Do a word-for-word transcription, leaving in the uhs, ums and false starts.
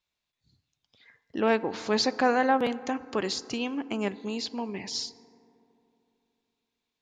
Luego fue sacada a la venta por Steam en el mismo mes.